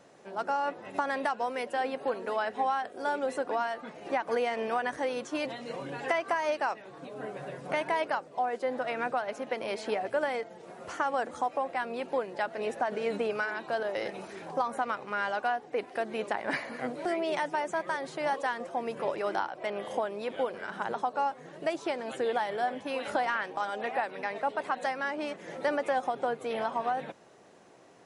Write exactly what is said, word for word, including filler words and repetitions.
แล้วก็ตอนนั้นดับเบิลเมเจอร์ญี่ปุ่นด้วยเพราะว่าเริ่มรู้สึกว่าอยากเรียนวรรณคดีที่ใกล้ๆกับใกล้ๆกับออริจินตัวเองมากกว่าอะไรที่เป็นเอเชียก็เลย Harvard เขาโปรแกรมญี่ปุ่น Japanese Studies ดีมากก็เลยลองสมัครมาแล้วก็ติดก็ดีใจมากคือมี advisor ตันชื่ออาจารย์โทมิโกะโยดะเป็นคนญี่ปุ่นนะคะแล้วเขาก็ได้เขียนหนังสือหลายเล่มที่เคยอ่านตอน undergrad เหมือนกันก็ประทับใจมากที่ได้มาเจอเขาตัวจริงแล้วเขาก็